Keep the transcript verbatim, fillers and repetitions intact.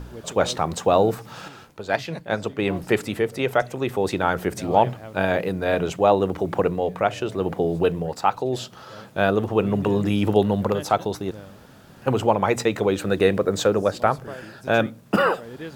It's West Ham twelve. Possession ends up being fifty fifty effectively, forty-nine fifty-one uh, in there as well. Liverpool put in more pressures, Liverpool win more tackles, uh, Liverpool win an unbelievable number of the tackles. It was one of my takeaways from the game, but then so did West Ham. Um,